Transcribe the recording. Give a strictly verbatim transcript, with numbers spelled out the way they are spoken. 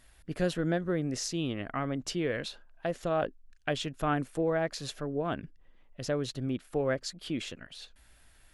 Because remembering the scene at Armentières, I thought I should find four axes for one, as I was to meet four executioners.